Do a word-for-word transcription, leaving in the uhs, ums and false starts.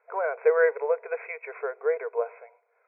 Glance, they were able to look to the future for a greater blessing.